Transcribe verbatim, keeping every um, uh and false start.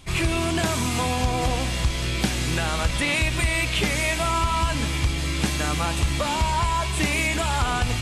Kunamu nama dipikiran, nama dipikiran.